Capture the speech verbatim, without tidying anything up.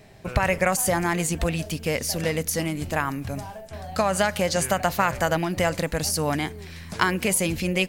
sviluppare grosse analisi politiche sull'elezione di Trump, cosa che è già stata fatta da molte altre persone, anche se in fin dei